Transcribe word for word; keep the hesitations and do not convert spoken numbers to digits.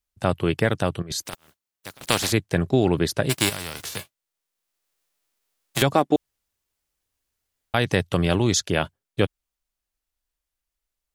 tautui kertautumistaan ja katosi sitten kuuluvista ikiajoiksi. Joka puolella taiteettomia luiskia,